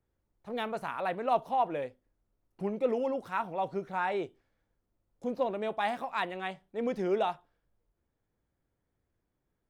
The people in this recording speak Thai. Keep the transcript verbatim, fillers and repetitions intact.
ทำงานภาษาอะไรไม่รอบคอบเลยคุณก็รู้ว่าลูกค้าของเราคือใครคุณส่งอีเมลไปให้เขาอ่านยังไงในมือถือเหรอ